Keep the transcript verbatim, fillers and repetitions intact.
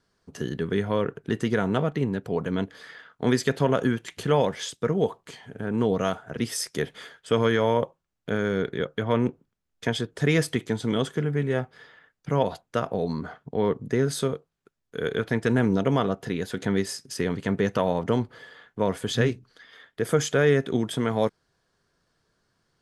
tid, och vi har lite grann varit inne på det, men om vi ska tala ut klarspråk, eh, några risker, så har jag, eh, jag, jag har kanske tre stycken som jag skulle vilja prata om, och dels så eh, jag tänkte nämna dem alla tre, så kan vi se om vi kan beta av dem var för sig. Det första är ett ord som jag har